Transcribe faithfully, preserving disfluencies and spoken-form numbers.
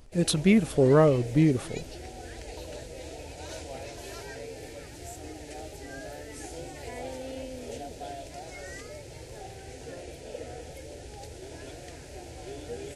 It's a beautiful road, beautiful.